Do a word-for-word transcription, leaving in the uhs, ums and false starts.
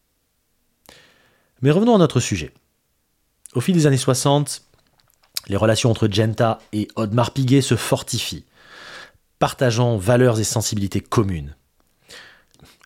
Mais revenons à notre sujet. Au fil des années soixante, les relations entre Genta et Audemars Piguet se fortifient, partageant valeurs et sensibilités communes.